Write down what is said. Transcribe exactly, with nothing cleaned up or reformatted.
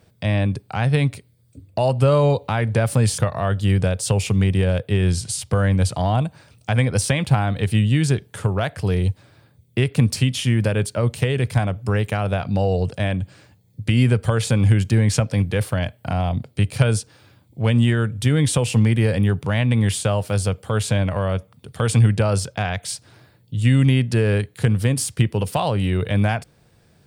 And I think, although I definitely argue that social media is spurring this on, I think at the same time, if you use it correctly, it can teach you that it's okay to kind of break out of that mold and be the person who's doing something different. Um, because when you're doing social media and you're branding yourself as a person or a person who does X, you need to convince people to follow you. And that